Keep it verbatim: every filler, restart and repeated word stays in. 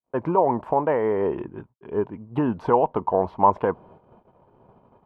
ett långt från det ett Guds återkomst man ska